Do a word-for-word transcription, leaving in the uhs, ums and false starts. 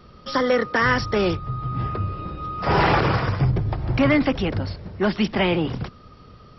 Nos alertaste. Quédense quietos. Los distraeré.